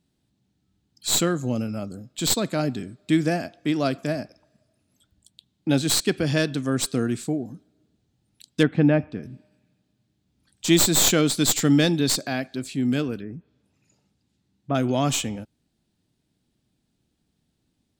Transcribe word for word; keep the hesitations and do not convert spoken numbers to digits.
Serve one another, just like I do. Do that. Be like that. Now just skip ahead to verse thirty-four. They're connected. Jesus shows this tremendous act of humility by washing us.